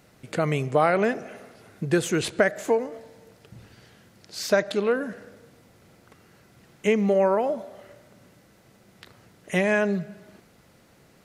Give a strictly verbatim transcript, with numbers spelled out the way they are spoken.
becoming violent, disrespectful, secular, immoral, and